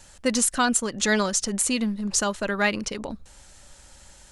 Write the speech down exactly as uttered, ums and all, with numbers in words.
The disconsolate journalist had seated himself at a writing table.